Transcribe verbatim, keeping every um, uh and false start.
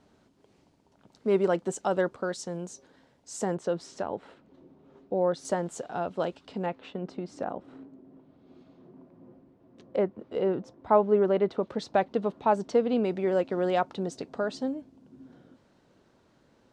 maybe like this other person's sense of self or sense of like connection to self. It, it's probably related to a perspective of positivity. Maybe you're like a really optimistic person.